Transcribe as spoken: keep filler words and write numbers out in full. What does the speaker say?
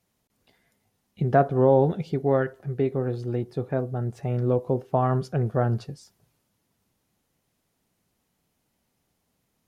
In that role, he worked vigorously to help maintain local farms and ranches.